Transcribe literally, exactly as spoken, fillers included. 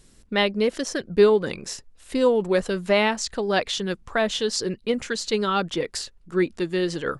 Magnificent buildings, filled with a vast collection of precious and interesting objects, greet the visitor.